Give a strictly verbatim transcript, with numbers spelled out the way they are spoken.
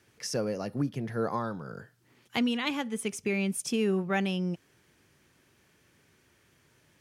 so it like weakened her armor. I mean, I had this experience too running